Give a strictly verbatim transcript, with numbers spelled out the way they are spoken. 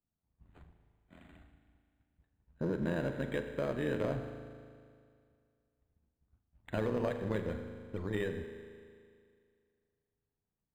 Other than that, I think that's about it. I, I really like the way the, the red